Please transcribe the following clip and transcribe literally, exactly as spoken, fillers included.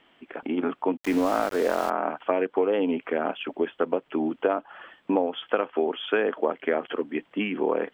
Il continuare a fare polemica su questa battuta mostra forse qualche altro obiettivo. Eh.